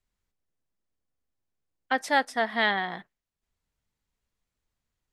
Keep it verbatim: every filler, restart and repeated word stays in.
আচ্ছা আচ্ছা, হ্যাঁ।